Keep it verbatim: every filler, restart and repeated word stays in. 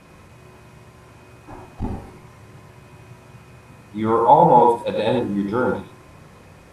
You're almost at the end of your journey.